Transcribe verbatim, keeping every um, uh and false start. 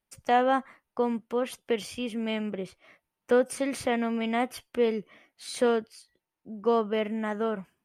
Estava compost per sis membres, tots ells anomenats pel sotsgovernador.